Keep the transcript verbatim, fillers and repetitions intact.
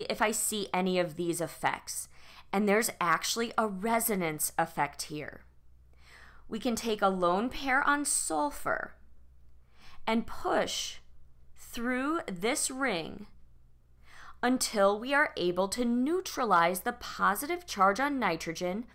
if I see any of these effects. And there's actually a resonance effect here. We can take a lone pair on sulfur and push through this ring until we are able to neutralize the positive charge on nitrogen